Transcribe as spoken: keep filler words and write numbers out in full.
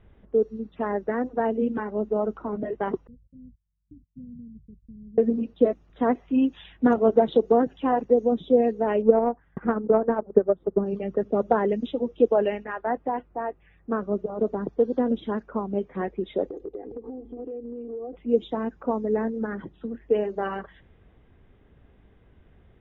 بدلی کردن ولی مغازه رو کامل بسته. ببینید که کسی مغازش رو باز کرده باشه و یا همراه نبوده باشه با این اعتصاب. بله میشه گفت که بالای نود درصد مغازه ها رو بسته بودن و شهر کامل تعطیل شده بودن. حضور نیروها توی شهر کاملا محسوسه و